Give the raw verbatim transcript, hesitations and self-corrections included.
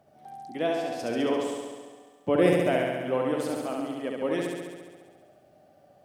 Gracias a Dios por esta gloriosa familia, por esto.